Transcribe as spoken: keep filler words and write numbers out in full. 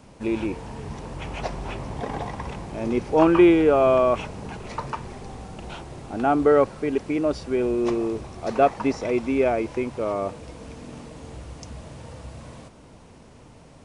lily. And if only uh, a number of Filipinos will adopt this idea, I think uh,